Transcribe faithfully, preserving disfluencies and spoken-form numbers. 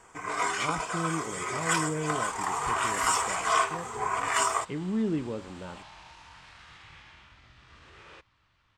Austin or an alleyway while he was picking up his dad's shit. It really wasn't magic.